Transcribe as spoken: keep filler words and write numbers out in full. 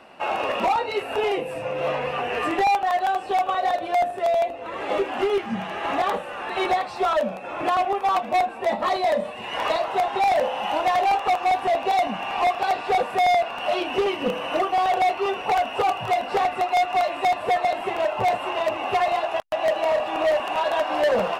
On the streets. Today, I don't show my that you say, indeed, last election, now we not vote the highest. And today, when I don't vote again, I should say, indeed, when I ready for top the chat again for His Excellency, the President, retired, Madam